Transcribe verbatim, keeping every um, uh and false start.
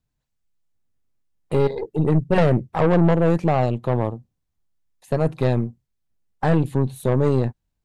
إيه الإنسان أول مرة يطلع على القمر في سنة كام؟ ألف وتسعمية